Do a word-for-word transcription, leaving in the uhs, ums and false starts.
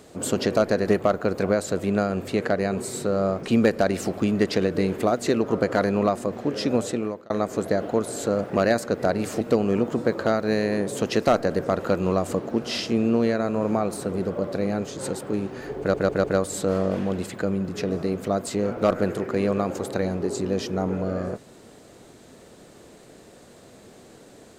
Societatea de parcări trebuia să vină în fiecare an să schimbe tariful cu indicele de inflație, lucru pe care nu l-a făcut și Consiliul Local n-a fost de acord să mărească tariful unui lucru pe care societatea de parcări nu l-a făcut și nu era normal să vii după trei ani și să spui prea, prea, prea vreau să modificăm indicele de inflație doar pentru că eu n-am fost trei ani de zile și n-am